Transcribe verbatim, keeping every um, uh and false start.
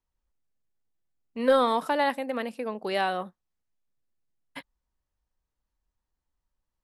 No, ojalá la gente maneje con cuidado.